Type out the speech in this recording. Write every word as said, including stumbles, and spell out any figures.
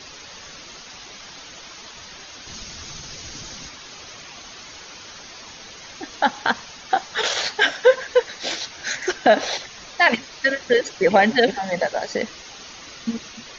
那你真的是喜欢这方面的东西？